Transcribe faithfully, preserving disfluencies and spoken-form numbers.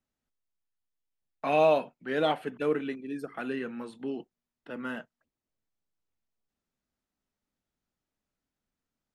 اه بيلعب في الدوري الانجليزي حاليا، مظبوط. تمام.